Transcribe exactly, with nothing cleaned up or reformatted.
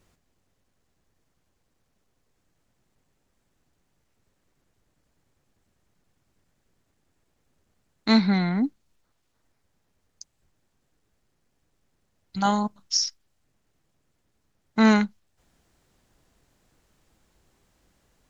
Uhum. Nossa. Hum.